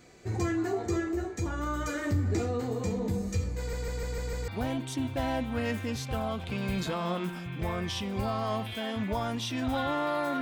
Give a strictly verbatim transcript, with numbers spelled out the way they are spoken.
Cuando, cuando, cuando went to bed with his stockings on, one shoe off and one shoe on.